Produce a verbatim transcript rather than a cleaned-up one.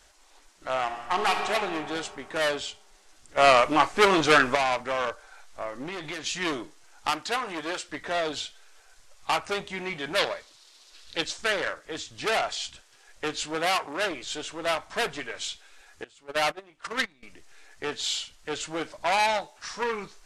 Um, I'm not telling you this because uh, my feelings are involved or, or me against you. I'm telling you this because I think you need to know it. It's fair. It's just. It's without race. It's without prejudice. It's without any creed. It's, it's with all truth